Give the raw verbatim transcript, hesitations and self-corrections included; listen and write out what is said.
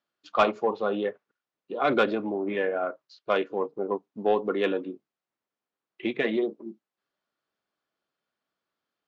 Sky force आई है, क्या गजब मूवी है यार! स्काई फोर्स मेरे को बहुत बढ़िया लगी। ठीक है, ये